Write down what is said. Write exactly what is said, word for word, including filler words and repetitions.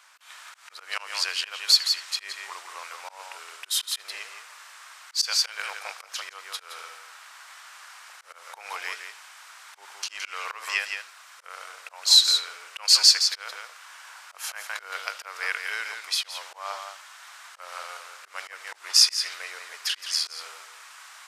Nous avions envisagé la possibilité pour le gouvernement de, de soutenir certains de nos compatriotes euh, euh, congolais pour qu'ils reviennent euh, dans, ce, dans ce secteur afin qu'à travers eux nous puissions avoir euh, de manière progressive une meilleure maîtrise euh,